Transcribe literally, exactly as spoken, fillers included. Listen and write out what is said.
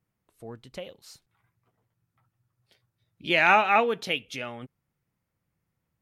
for details. Yeah, I, I would take Jones.